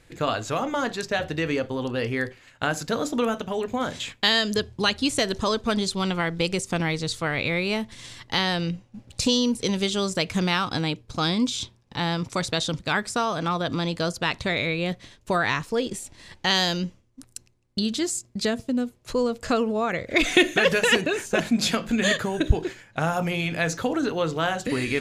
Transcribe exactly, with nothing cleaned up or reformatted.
cause. So I might just have to divvy up a little bit here. Uh, so tell us a little bit about the Polar Plunge. Um, the, like you said, the Polar Plunge is one of our biggest fundraisers for our area. Um, teams, individuals, they come out and they plunge um, for Special Olympic Arkansas, and all that money goes back to our area for our athletes. Um, you just jump in a pool of cold water. That doesn't, jumping in a cold pool. I mean, as cold as it was last week,